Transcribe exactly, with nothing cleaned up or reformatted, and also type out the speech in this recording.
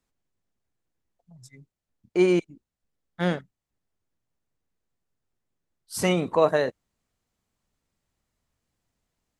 Entendi. E, hum, sim, correto.